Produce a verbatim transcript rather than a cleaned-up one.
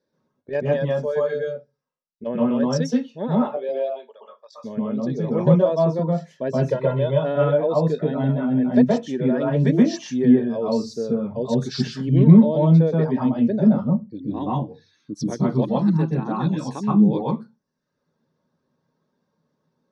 Wir hatten ja in Folge neunundneunzig, ja, ja, wir, oder fast neunundneunzig, oder hundert war es sogar, weiß ich gar nicht mehr, äh, ausge, ein, ein, ein, ein Wettspiel oder ein Gewinnspiel aus, äh, ausgeschrieben und äh, wir haben einen Gewinner. Ne? Genau. Und zwar gewonnen hat der Daniel aus Hamburg.